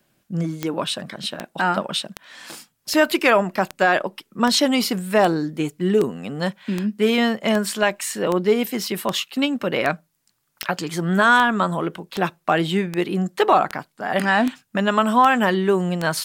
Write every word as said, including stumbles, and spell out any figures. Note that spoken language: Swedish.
nio år sedan kanske, åtta ja. år sedan. Så jag tycker om katter och man känner ju sig väldigt lugn. Mm. Det är ju en slags, och det finns ju forskning på det, att liksom när man håller på och klappar djur, inte bara katter, Nej. men när man har den här lugna